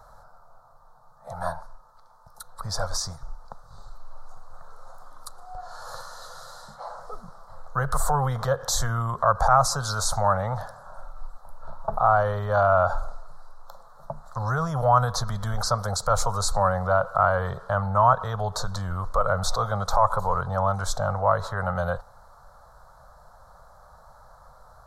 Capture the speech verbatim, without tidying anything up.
Amen. Please have a seat. Right before we get to our passage this morning, I uh, really wanted to be doing something special this morning that I am not able to do, but I'm still going to talk about it, and you'll understand why here in a minute.